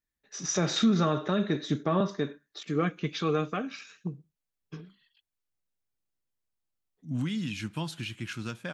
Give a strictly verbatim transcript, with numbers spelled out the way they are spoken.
Ça sous-entend que tu penses que tu as quelque chose à faire? Oui, je pense que j'ai quelque chose à faire.